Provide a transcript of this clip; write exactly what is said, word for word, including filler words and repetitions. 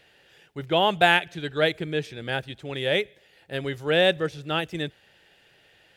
We've gone back to the Great Commission in Matthew twenty-eight, and we've read verses nineteen and